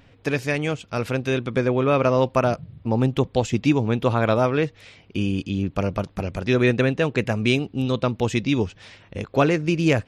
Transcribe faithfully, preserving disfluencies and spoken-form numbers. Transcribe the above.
trece años al frente del P P de Huelva habrá dado para momentos positivos, momentos agradables y, y para, el, para el partido, evidentemente, aunque también no tan positivos. Eh, ¿Cuáles dirías